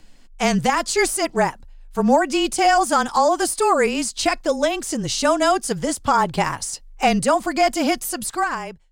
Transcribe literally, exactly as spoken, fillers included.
And that's your sit rep. For more details on all of the stories, check the links in the show notes of this podcast. And don't forget to hit subscribe